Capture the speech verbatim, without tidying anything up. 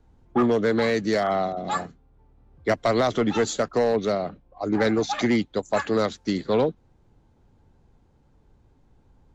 uno dei media che ha parlato di questa cosa a livello scritto, ho fatto un articolo.